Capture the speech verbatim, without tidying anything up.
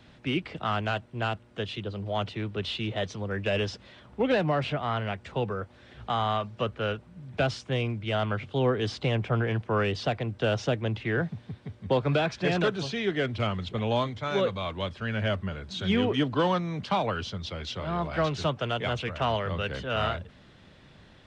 speak. Uh, not not that she doesn't want to, but she had some laryngitis. We're going to have Marsha on in October. Uh, but the best thing beyond Marsha Floor is Stan Turner in for a second uh, segment here. Welcome back, Stan. It's good to see you again, Tom. It's been a long time, well, about, what, three and a half minutes. And you, you, you've grown taller since I saw well, you last. I've grown something, not yeah, necessarily right. taller, okay, but... Uh, right.